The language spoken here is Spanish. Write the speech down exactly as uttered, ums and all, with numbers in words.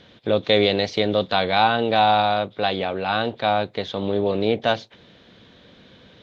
lo que viene siendo Taganga, Playa Blanca, que son muy bonitas.